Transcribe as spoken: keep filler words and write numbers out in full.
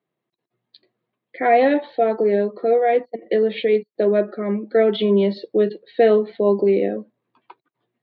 Kaya Foglio co-writes and illustrates the webcomic "Girl Genius" with Phil Foglio.